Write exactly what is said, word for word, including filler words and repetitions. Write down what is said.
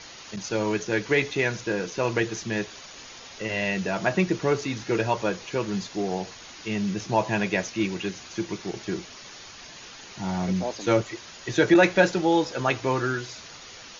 And so it's a great chance to celebrate the Smith. And um, I think the proceeds go to help a children's school in the small town of Gasquet, which is super cool too. Um, That's awesome. So if, you, so if you like festivals and like boaters,